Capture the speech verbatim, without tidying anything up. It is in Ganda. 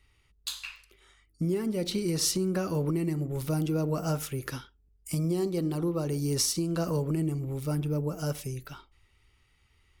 Nnyanja ki esinga obunene mu buvanjuba bwa Africa? Ennyanja Nalubale y'esinga obunene mu buvanjuba bwa Africa.